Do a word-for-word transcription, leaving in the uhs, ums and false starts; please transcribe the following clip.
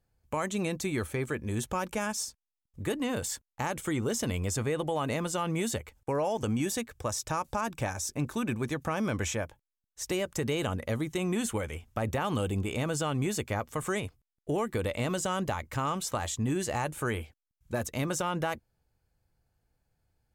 Barging into your favorite news podcasts? Good news. Ad-free listening is available on Amazon Music for all the music plus top podcasts included with your Prime membership. Stay up to date on everything newsworthy by downloading the Amazon Music app for free or go to amazon.com slash news ad free. That's amazon dot com.